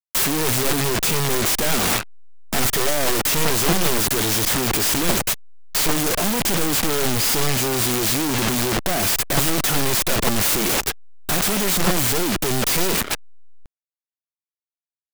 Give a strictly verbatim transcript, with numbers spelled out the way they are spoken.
fear of letting your teammates down. After all, a team is only as good as its weakest link. So you owe it to those who are in the same jersey as you to be your best every time you step on the field. That's why there's no vote in team.